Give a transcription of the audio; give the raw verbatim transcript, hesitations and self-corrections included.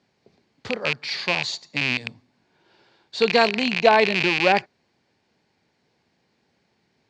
put our trust in you. So God, lead, guide, and direct